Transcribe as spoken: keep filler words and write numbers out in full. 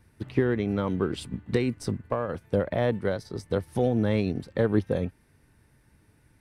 security numbers, dates of birth, their addresses, their full names, everything.